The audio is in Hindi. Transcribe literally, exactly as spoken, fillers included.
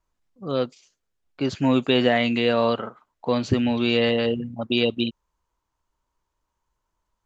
अ, किस मूवी पे जाएंगे और कौन सी मूवी है अभी अभी?